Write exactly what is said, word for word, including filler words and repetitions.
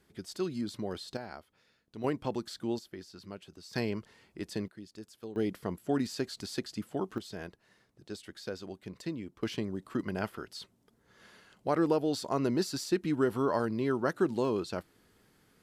It could still use more staff. Des Moines Public Schools faces much of the same. It's increased its fill rate from forty-six to sixty-four percent. The district says it will continue pushing recruitment efforts. Water levels on the Mississippi River are near record lows after